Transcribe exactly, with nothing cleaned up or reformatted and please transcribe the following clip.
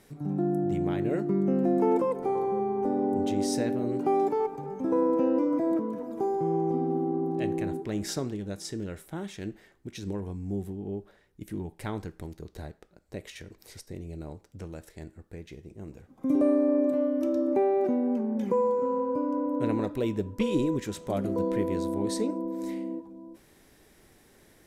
D minor, G seven, and kind of playing something of that similar fashion, which is more of a movable, if you will, counterpunctal type texture, sustaining a note, the left hand arpeggiating under. And I'm going to play the B, which was part of the previous voicing.